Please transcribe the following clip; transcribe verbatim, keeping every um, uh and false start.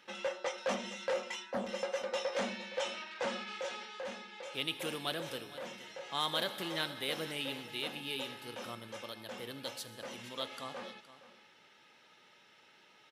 എനിക്കൊരു മരം തരൂ, ആ മരത്തിൽ ഞാൻ ദേവനെയും ദേവിയെയും തീർക്കാമെന്ന് പറഞ്ഞ പെരുന്തച്ഛന്റെ പിന്മുറക്കാർ